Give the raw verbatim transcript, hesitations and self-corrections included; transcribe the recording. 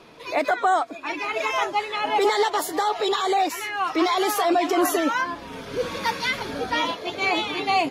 Ito po. Pinalabas daw, pinaalis. Pinaalis sa emergency.